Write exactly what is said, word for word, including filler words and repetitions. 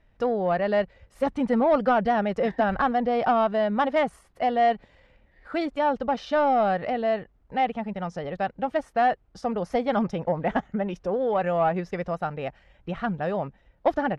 år, eller sätt inte mål goddammit, utan använd dig av manifest, eller skit i allt och bara kör, eller nej, det kanske inte någon säger, utan de flesta som då säger någonting om det här med nytt år och hur ska vi ta oss an det, det handlar ju om, ofta handlar